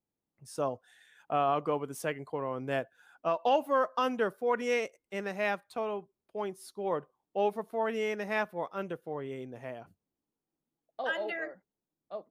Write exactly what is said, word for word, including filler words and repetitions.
So uh, I'll go with the second quarter on that. Uh, over under forty-eight and a half total points scored. Over forty-eight and a half or under forty-eight and a half? Oh, under. Over. Oh,